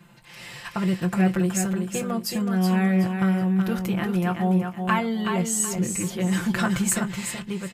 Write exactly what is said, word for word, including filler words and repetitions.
Aber nicht nur körperlich, sondern emotional, ähm, durch die Ernährung, alles Mögliche kann dieser Leber